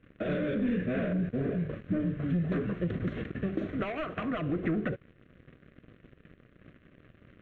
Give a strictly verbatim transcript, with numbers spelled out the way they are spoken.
Đó là tấm lòng của chủ tịch.